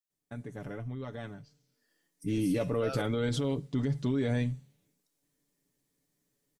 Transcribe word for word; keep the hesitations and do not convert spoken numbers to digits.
ante carreras muy bacanas. Sí, Y, y sí, claro. aprovechando eso, ¿tú qué estudias ahí?